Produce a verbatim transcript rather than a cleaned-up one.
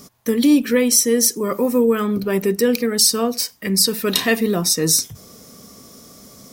The League races were overwhelmed by the Dilgar assault and suffered heavy losses.